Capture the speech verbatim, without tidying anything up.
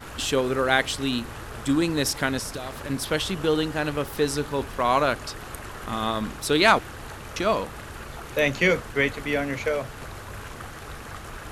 show that are actually doing this kind of stuff, and especially building kind of a physical product. Um, so yeah, Joe. Thank you. Great to be on your show.